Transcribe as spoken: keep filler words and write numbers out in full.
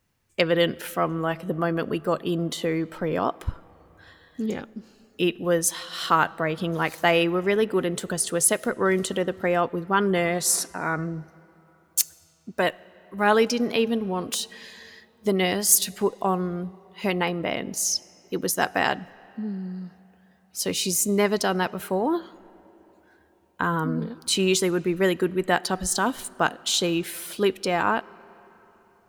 evident from like the moment we got into pre-op. Yeah. It was heartbreaking. Like they were really good and took us to a separate room to do the pre-op with one nurse. Um, but Riley didn't even want the nurse to put on her name bands. It was that bad. Mm. So she's never done that before. Um, yeah. She usually would be really good with that type of stuff, but she flipped out